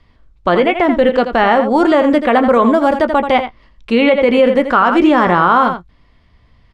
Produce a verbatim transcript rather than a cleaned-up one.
பதினெட்டாம் பெருக்கப்ப ஊர்ல இருந்து கிளம்புறோம்னு வருத்தப்பட்டேன். கீழே தெரியறது காவிரி ஆறா?